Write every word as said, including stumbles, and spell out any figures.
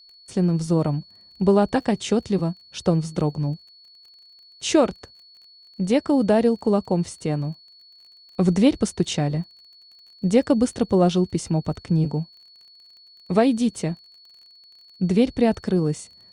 мысленным взором была так отчетлива, что он вздрогнул. «Черт!» Дека ударил кулаком в стену. В дверь постучали. Дека быстро положил письмо под книгу. «Войдите!» Дверь приоткрылась,